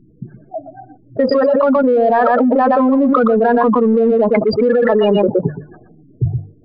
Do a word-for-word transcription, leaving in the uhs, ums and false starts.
Se suele considerar un plato único de gran consistencia que se sirve caliente.